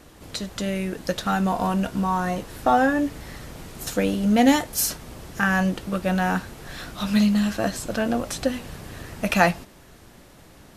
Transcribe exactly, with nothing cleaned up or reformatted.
to do the timer on my phone, three minutes, and we're gonna, oh, I'm really nervous, I don't know what to do. Okay.